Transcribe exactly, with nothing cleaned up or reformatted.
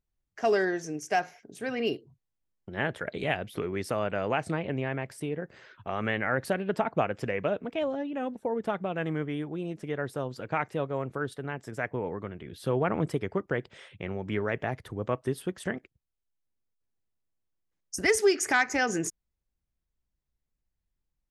colors and stuff. It's really neat. That's right. Yeah, absolutely. We saw it uh, last night in the IMAX theater um, and are excited to talk about it today. But Michaela, you know, before we talk about any movie, we need to get ourselves a cocktail going first. And that's exactly what we're going to do. So why don't we take a quick break and we'll be right back to whip up this week's drink. So this week's cocktails and